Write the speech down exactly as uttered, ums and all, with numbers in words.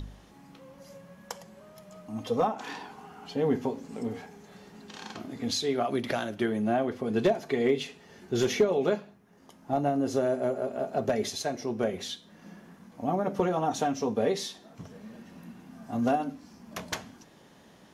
onto that. See, we put, we've, you can see what we're kind of doing there. We put in the depth gauge, there's a shoulder, and then there's a, a, a base, a central base. Well, I'm going to put it on that central base, and then